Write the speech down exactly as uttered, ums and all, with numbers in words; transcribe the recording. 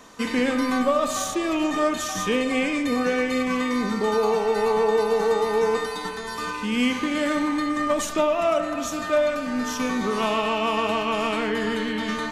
Deep in the silver singing rainbow, keeping the stars dancing bright.